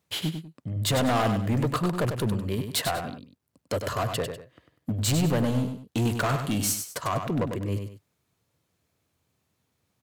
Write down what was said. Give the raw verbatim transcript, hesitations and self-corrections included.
हि जनान् विमुखं कर्तुं नेच्छामि, तथा च जीवने एकाकी स्थातुमपि ने